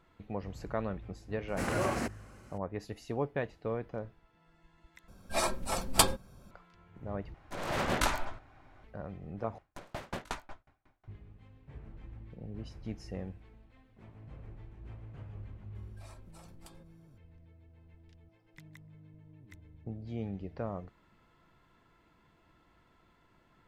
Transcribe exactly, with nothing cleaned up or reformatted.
Можем сэкономить на содержании. Вот, если всего пять, то это... Давайте. Доход. Инвестиции. Деньги, так.